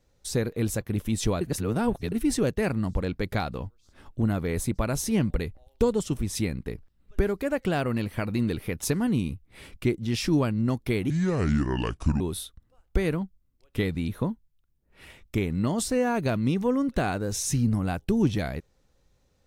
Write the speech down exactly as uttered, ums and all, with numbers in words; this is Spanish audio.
ser el sacrificio al sacrificio eterno por el pecado, una vez y para siempre, todo suficiente. Pero queda claro en el jardín del Getsemaní que Yeshua no quería ir a la cruz. Pero, ¿qué dijo? Que no se haga mi voluntad, sino la tuya.